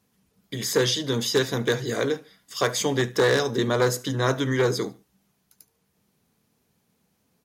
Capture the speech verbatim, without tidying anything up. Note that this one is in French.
Il s'agit d'un fief impérial, fraction des terres des Malaspina de Milazzo.